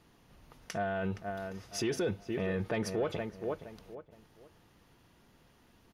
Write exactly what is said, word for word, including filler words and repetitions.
And, and see you soon. See you and soon. Thanks for watching. Thanks for watching.